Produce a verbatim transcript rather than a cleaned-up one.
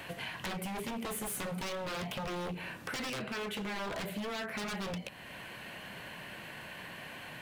I do think this is something that can be pretty approachable if you are kind of an